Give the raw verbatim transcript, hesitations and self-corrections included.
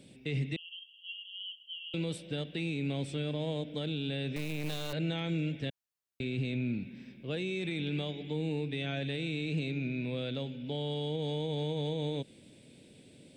اهدنا المستقيم صراط الذين أنعمت عليهم غير المغضوب عليهم ولا الضالين.